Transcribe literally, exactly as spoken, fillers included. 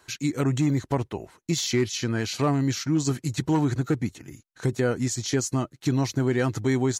и орудийных портов, исчерченная шрамами шлюзов и тепловых накопителей. Хотя, если честно, киношный вариант боевой